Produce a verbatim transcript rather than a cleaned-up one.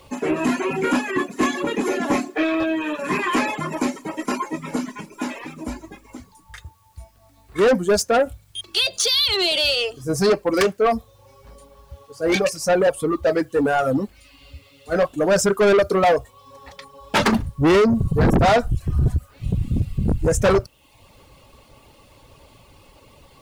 Bien, pues ya está. ¡Qué chévere! Les enseño por dentro. Pues ahí no se sale absolutamente nada, ¿no? Bueno, lo voy a hacer con el otro lado. Bien, ya está. Ya está el otro.